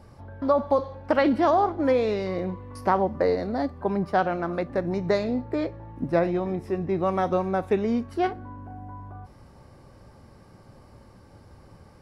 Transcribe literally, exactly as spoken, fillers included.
Dopo tre giorni stavo bene, cominciarono a mettermi i denti, già io mi sentivo una donna felice.